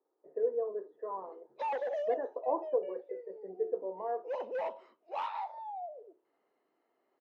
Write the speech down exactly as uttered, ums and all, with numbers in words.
Ithuriel is strong. Let us also worship this invisible marvel.